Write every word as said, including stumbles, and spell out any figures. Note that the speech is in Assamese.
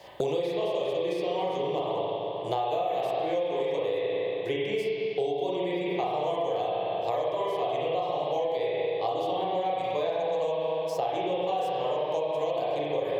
ঊনৈছশ ছয়চল্লিছ চনৰ জুন মাহত নাগা ৰাষ্ট্ৰীয় পৰিষদে ব্ৰিটিছ ঔপনিৱেশিক শাসনৰ পৰা ভাৰতৰ স্বাধীনতা সম্পৰ্কে আলোচনা কৰা বিষয়াসকলক চাৰি দফা স্মাৰক পত্ৰ দাখিল কৰে।